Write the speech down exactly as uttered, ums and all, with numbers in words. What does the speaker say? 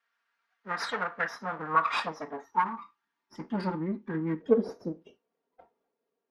L'ancien emplacement de marchés et de foires, c'est aujourd'hui un lieu touristique.